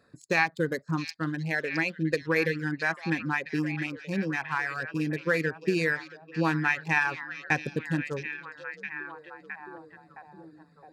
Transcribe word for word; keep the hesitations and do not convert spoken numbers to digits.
stature that comes from inherited ranking, the greater your investment might be in maintaining that hierarchy and the greater fear one might have at the potential